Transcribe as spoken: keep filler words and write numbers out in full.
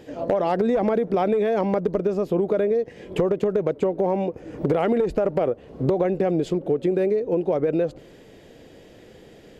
और अगली हमारी प्लानिंग है, हम मध्य प्रदेश से शुरू करेंगे। छोटे छोटे बच्चों को हम ग्रामीण स्तर पर दो घंटे हम निःशुल्क कोचिंग देंगे, उनको अवेयरनेस